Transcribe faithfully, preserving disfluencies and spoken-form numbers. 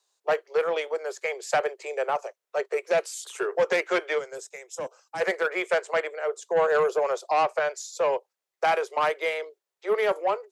like literally win this game seventeen to nothing. Like they, that's true. What they could do in this game. So I think their defense might even outscore Arizona's offense. So that is my game. Do you only have one